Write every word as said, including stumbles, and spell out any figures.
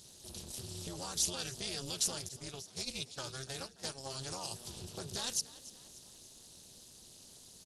You watch Let It Be, it looks like the Beatles hate each other. They don't get along at all. But that's